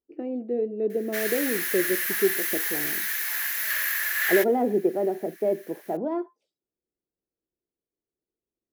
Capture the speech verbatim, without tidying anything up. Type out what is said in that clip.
Quand il de le demandait ou il faisait plutôt pour te plaire? Alors là, j'étais pas dans sa tête pour savoir.